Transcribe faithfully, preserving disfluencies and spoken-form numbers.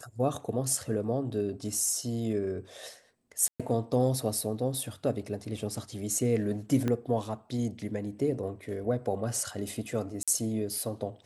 Savoir comment serait le monde euh, d'ici euh, cinquante ans, soixante ans, surtout avec l'intelligence artificielle, le développement rapide de l'humanité. Donc, euh, ouais, pour moi, ce sera les futurs d'ici euh, cent ans.